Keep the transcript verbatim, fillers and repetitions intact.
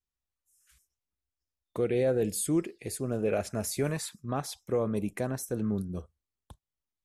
Corea del Sur es una de las naciones más pro-americanas del mundo.